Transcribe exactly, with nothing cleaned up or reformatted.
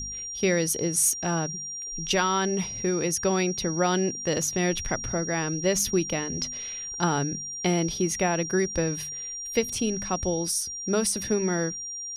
here is is uh, John, who is going to run this marriage prep program this weekend, um, and he's got a group of fifteen couples, most of whom are